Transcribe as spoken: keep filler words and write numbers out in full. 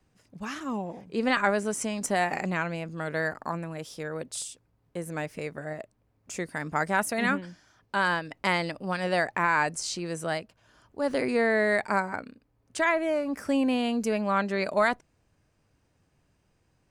Wow. Even I was listening to Anatomy of Murder on the way here, which is my favorite true crime podcast right mm-hmm. now. Um, and one of their ads, she was like, whether you're um, driving, cleaning, doing laundry, or at